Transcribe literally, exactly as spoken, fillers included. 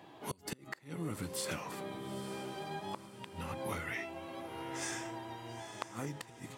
will take care of itself. Not worry. I take